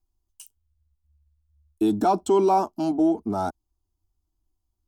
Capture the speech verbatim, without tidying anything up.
Ị gatụla mbụ na